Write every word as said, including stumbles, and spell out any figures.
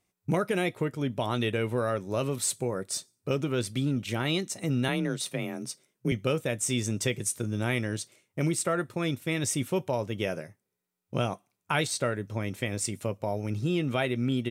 Mark and I quickly bonded over our love of sports, both of us being Giants and Niners fans. We both had season tickets to the Niners, and we started playing fantasy football together. Well, I started playing fantasy football when he invited me to